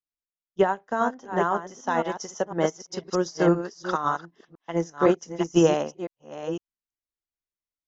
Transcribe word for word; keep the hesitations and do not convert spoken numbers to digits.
Yarkand now decided to submit to Burzug Khan and his great vizier.